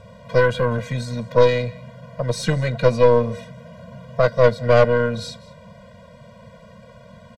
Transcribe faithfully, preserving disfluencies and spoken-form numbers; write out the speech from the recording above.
Player seven refuses to play. I'm assuming because of Black Lives Matters